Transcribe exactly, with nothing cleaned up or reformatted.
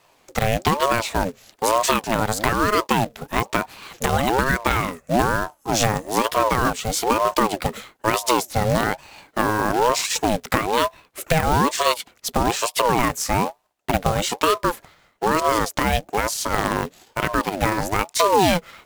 То это не нашел замечательного разговора тайпу. Это довольно молодая, но уже зарекомендовавшая себя методика воздействия на э, мышечные ткани. В первую очередь с помощью стимуляции при помощи тейпов можно заставить нас э, работать гораздо активнее,